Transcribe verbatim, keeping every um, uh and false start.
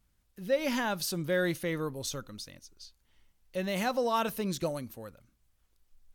they have some very favorable circumstances, and they have a lot of things going for them.